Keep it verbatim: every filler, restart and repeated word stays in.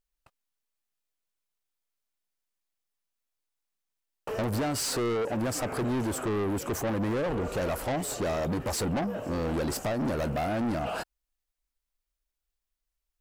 On vient, se, on vient s'imprégner de ce que, de ce que font les meilleurs. Donc il y a la France, il y a, mais pas seulement, euh, il y a l'Espagne, il y a l'Allemagne,